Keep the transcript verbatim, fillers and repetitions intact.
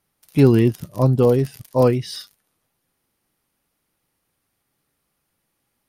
gilydd, ond oedd, oes.